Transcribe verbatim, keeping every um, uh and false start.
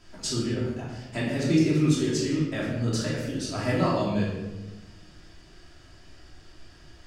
tidligere. Han, hans mest influentielle artikel er fra nitten treogfirs og handler om